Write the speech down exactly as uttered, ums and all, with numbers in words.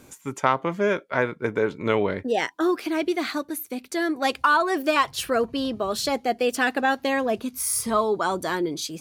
the top of it? I, there's no way. Yeah. Oh, can I be the helpless victim? Like all of that tropey bullshit that they talk about there, like it's so well done and she's